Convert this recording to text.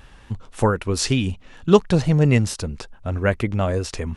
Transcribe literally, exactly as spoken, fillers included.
for it was he, looked at him an instant and recognized him.